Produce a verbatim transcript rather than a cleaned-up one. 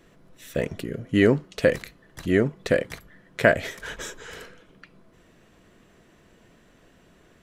Thank you. You, take. You, take. Okay.